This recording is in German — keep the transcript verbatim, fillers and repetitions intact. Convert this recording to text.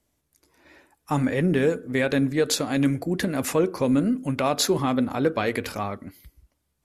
Am Ende werden wir zu einem guten Erfolg kommen, und dazu haben alle beigetragen.